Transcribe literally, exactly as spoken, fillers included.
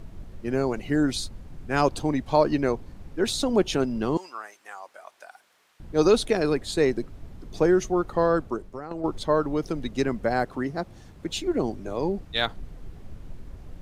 you know, and here's now Tony Pollard. You know, there's so much unknown right now about that. You know, those guys, like say, the, the players work hard. Britt Brown works hard with them to get them back rehab, but you don't know. Yeah.